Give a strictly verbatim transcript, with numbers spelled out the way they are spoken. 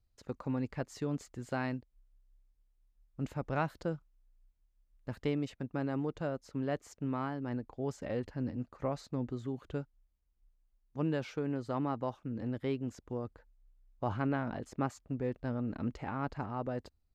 für Kommunikationsdesign und verbrachte, nachdem ich mit meiner Mutter zum letzten Mal meine Großeltern in Krosno besuchte, wunderschöne Sommerwochen in Regensburg, wo Hanna als Maskenbildnerin am Theater arbeitet